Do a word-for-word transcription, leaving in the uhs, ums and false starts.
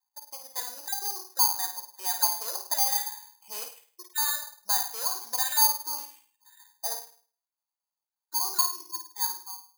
Tem que ter muita atenção, né? Porque é bater o pé, respirar, bater os braços, é tudo ao mesmo tempo.